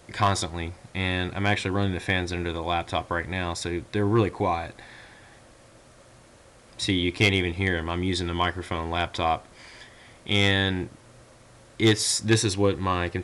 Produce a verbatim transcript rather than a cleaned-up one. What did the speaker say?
constantly, and I'm actually running the fans under the laptop right now, so they're really quiet. See, you can't even hear them. I'm using the microphone laptop, and it's this is what my